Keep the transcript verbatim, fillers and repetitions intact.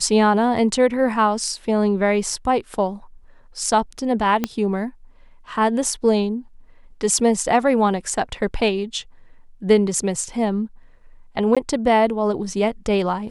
Sienna entered her house feeling very spiteful, supped in a bad humor, had the spleen, dismissed everyone except her page, then dismissed him, and went to bed while it was yet daylight.